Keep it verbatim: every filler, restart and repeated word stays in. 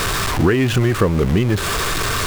raised me from the meanest